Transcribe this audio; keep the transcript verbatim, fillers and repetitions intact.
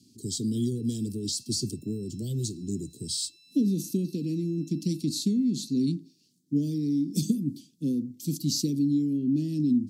Chris, I mean, you're a man of very specific words. Why was it ludicrous? Well, the thought that anyone could take it seriously. Why a fifty-seven-year-old man in